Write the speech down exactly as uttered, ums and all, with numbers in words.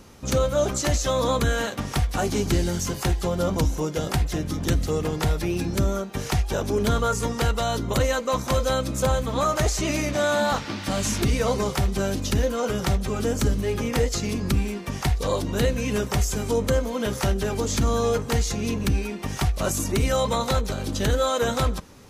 جلو چشامه اگه یه لحظه فکر کنم با خودم که دیگه تو رو نبینم گمونم از اون به بعد باید با خودم تنها بشینم. پس بیا با هم در کنار هم گل زندگی بچینیم تا بمیره قصه و بمونه خنده و شاد بشینیم. پس بیا با هم در کنار هم